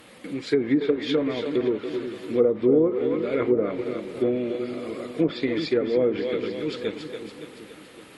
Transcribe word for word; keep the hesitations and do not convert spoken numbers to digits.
um serviço adicional pelo morador da área rural, com a consciência lógica da busca